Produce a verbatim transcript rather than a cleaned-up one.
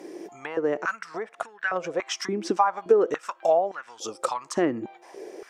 melee and rift cooldowns with extreme survivability for all levels of content.